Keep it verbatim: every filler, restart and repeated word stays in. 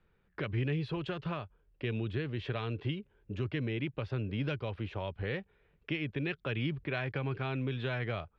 کبھی نہیں سوچا تھا کہ مجھے وشرانتھی، جو کہ میری پسندیدہ کافی شاپ ہے، کے اتنے قریب کرائے کا مکان مل جائے گا۔